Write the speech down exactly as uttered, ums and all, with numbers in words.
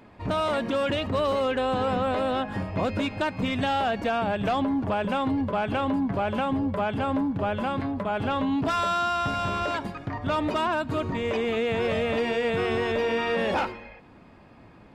तो जोड़े गोड़ अधिका थिला जा लंबा लंबा लंबा लंबा लंबा लंबा लंबा लंबा गोटे